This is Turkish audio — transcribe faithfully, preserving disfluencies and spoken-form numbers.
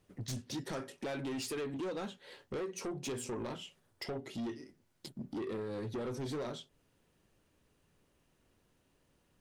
ciddi taktikler geliştirebiliyorlar ve çok cesurlar, çok y- y- yaratıcılar.